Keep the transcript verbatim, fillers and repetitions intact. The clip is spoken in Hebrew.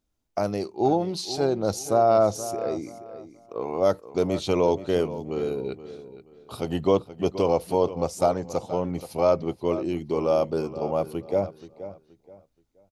הנאום שנשא, רק למי שלא עוקב, חגיגות מטורפות, מסע ניצחון נפרד בכל עיר גדולה בדרום אפריקה,